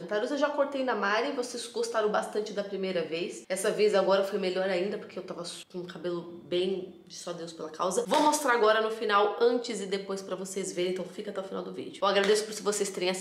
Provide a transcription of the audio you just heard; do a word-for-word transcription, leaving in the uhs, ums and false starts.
Tartaruga eu já cortei na Mari, vocês gostaram bastante da primeira vez. Essa vez agora foi melhor ainda, porque eu tava com o cabelo bem de só Deus pela causa. Vou mostrar agora no final, antes e depois pra vocês verem, então fica até o final do vídeo. Eu agradeço por vocês terem assistido.